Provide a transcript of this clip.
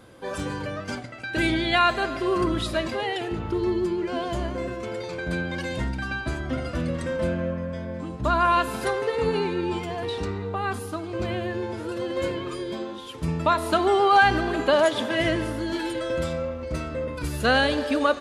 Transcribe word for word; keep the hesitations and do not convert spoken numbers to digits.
Trilhada luz sem ventura, passam dias, passam meses, passa o ano muitas vezes sem que uma